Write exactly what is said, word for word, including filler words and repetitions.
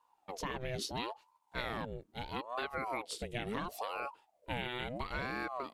It's obviously, um, it never hurts to get healthier, and, um,